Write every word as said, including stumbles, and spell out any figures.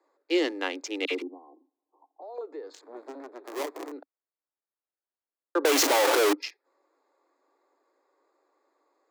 in nineteen eighty-nine. All of this was under the direction of baseball coach